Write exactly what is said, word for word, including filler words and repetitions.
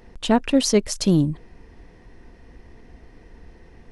Chapter sixteen.